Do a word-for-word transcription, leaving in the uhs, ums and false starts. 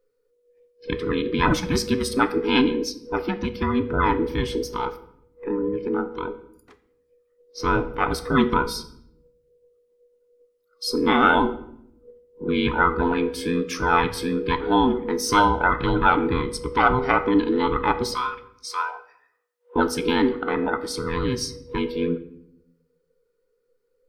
Get ready to be out. Just give this to my companions. Why can't they carry bread and fish and stuff? Can we make enough bread? So that was Corinthus. So now we are going to try to get home and sell our ill-gotten goods, but that will happen in another episode. So once again, I'm Marcus Aurelius. Thank you.